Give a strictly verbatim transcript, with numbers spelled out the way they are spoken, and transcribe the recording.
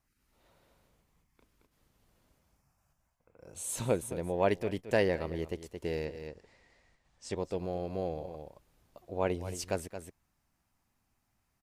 そうですね、もう割とリタイアが見えてきて、仕事ももう終わりに近づ